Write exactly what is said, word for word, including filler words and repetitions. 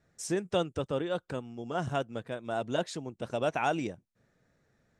بس انت انت طريقك كان ممهد، ما, كان ما قابلكش منتخبات عالية.